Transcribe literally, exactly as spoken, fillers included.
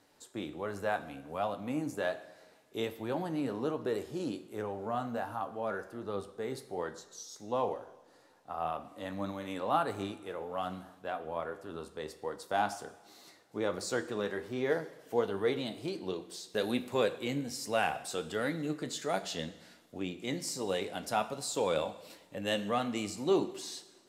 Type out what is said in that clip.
speed. What does that mean? Well, it means that if we only need a little bit of heat, it'll run the hot water through those baseboards slower. Uh, and when we need a lot of heat, it'll run that water through those baseboards faster. We have a circulator here for the radiant heat loops that we put in the slab. So during new construction, we insulate on top of the soil and then run these loops